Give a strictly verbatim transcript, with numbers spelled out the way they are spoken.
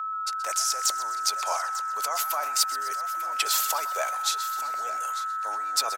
that sets Marines apart. With our fighting spirit, we don't just fight battles, we win them. Marines are the